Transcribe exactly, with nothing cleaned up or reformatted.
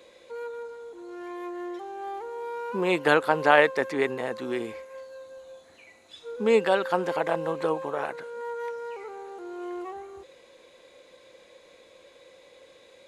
මේ ගල් කන්ද ආයෙත් ඇති වෙන්නේ නැහැ දුවේ. මේ ගල් කන්ද කඩන්න උදව් කරාට